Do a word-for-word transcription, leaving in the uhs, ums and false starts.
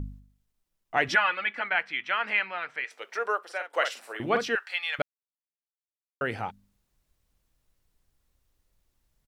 All right, John, let me come back to you. John Hamlin on Facebook. Drew Berquist, I have a question for you. What's your opinion about very hot?